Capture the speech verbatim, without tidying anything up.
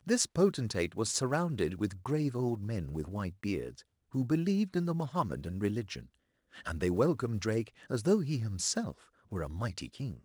This potentate was surrounded with grave old men with white beards, who believed in the Mohammedan religion, and they welcomed Drake as though he himself were a mighty king.